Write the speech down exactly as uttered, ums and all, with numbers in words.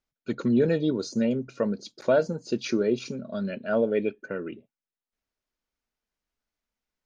The community was named from its pleasant situation on an elevated prairie.